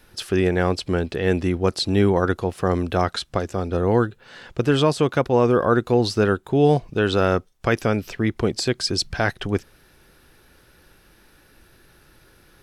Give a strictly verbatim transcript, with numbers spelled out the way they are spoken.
for the announcement and the What's New article from docs python dot org. But there's also a couple other articles that are cool. There's a Python three point six is packed with